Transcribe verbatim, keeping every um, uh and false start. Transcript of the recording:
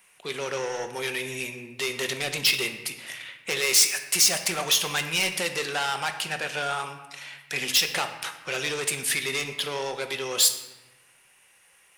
cui loro muoiono in, in determinati incidenti, e le, si, ti si attiva questo magnete della macchina per, per il check-up, quella lì dove ti infili dentro, capito?